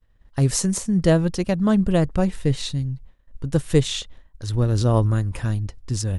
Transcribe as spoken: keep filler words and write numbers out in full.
I have since endeavoured to get my bread by fishing, but the fish, as well as all mankind, desert